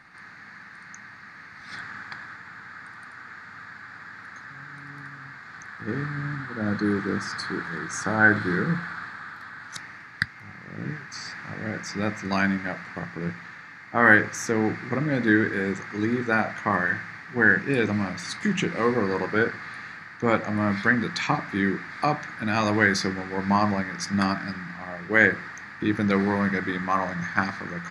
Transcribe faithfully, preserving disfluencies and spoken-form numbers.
Okay, I'm going to do this to a side view. Alright, alright, so that's lining up properly. Alright, so what I'm going to do is leave that car where it is. I'm going to scooch it over a little bit, but I'm going to bring the top view up and out of the way so when we're modeling it's not in our way, even though we're only going to be modeling half of the car.